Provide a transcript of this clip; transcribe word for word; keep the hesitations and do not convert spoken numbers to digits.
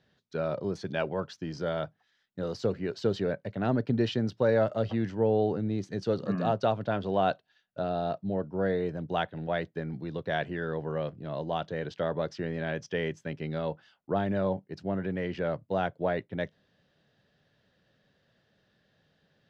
uh, illicit networks. These, uh, you know, the socio socioeconomic conditions play a, a huge role in these. And so it's, mm. it's oftentimes a lot uh, more gray than black and white than we look at here over a, you know, a latte at a Starbucks here in the United States, thinking, oh, rhino, it's wanted in Asia, black, white, connected.